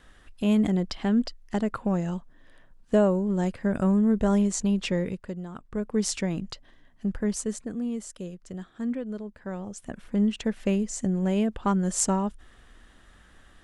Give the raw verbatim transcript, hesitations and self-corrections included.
in an attempt at a coil, though, like her own rebellious nature, it could not brook restraint, and persistently escaped in a hundred little curls that fringed her face and lay upon the soft